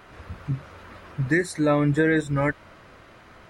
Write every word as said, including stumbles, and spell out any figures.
This lounger is not